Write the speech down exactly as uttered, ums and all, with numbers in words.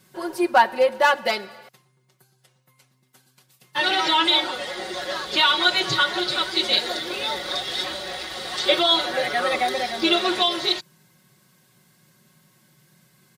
পুঁজি বাতিলের ডাক দেন। আপনারা জানেন যে আমাদের ছাত্রছাত্রীদের এবং তৃণমূল কংগ্রেস